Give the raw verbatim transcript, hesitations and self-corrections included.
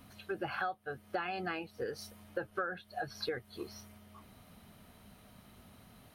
for the health of Dionysius the First of Syracuse.